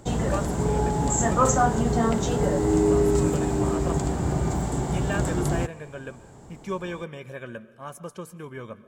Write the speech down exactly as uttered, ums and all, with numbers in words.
എല്ലാ വ്യവസായ രംഗങ്ങളിലും നിത്യോപയോഗ മേഖലകളിലും ആസ്ബസ്റ്റോസിന്റെ ഉപയോഗം